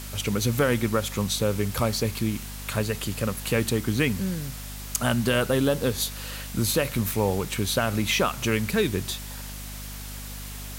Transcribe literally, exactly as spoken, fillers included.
restaurant. It's a very good restaurant serving kaiseki, kaiseki kind of Kyoto cuisine. Mm. And uh, they lent us the second floor, which was sadly shut during COVID.